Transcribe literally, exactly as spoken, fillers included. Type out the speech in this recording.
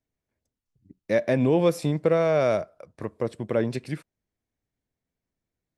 É, é novo assim pra, pra, pra, tipo, pra gente aqui de